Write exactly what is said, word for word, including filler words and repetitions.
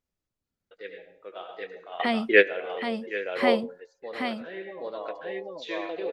デモとかがはい。いろいろあるはい。いろいろあるはい。と思うんです。もうなんはい。か台湾もなんかこう、中華料